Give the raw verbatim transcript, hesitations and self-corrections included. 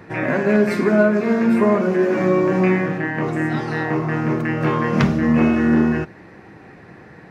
And it's right in front of you.